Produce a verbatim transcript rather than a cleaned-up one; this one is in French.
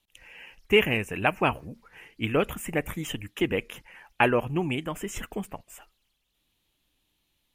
Thérèse Lavoie-Roux est l'autre sénatrice du Québec alors nommée dans ces circonstances.